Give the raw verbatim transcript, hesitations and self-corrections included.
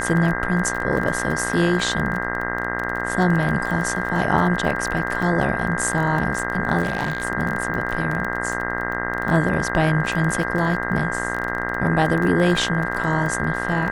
objects in their principle of association. Some men classify objects by color and size and other accidents of appearance, others by intrinsic likeness, or by the relation of cause and effect.